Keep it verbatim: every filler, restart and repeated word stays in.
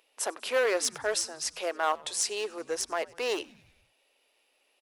Some curious persons came out to see who this might be.